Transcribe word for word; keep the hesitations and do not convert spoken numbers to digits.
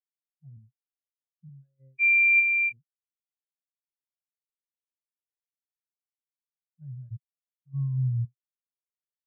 అవును. హ్మ్.はいはい。ああ。